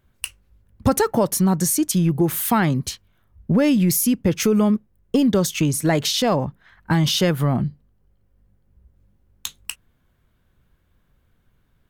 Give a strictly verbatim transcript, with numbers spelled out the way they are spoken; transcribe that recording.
Port Harcourt na the city you go find where you see petroleum industries like Shell and Chevron.